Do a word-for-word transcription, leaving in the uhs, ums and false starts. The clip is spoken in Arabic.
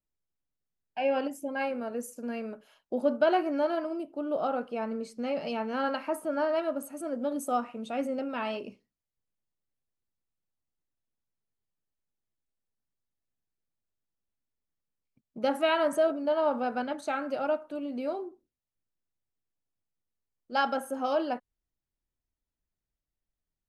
ايوه لسه نايمه لسه نايمه. وخد بالك ان انا نومي كله ارق، يعني مش نايمه، يعني انا انا حاسه ان انا نايمه، بس حاسه ان دماغي صاحي مش عايز ينام معايا. ده فعلا سبب ان انا ما ب- بنامش، عندي ارق طول اليوم. لا بس هقول لك.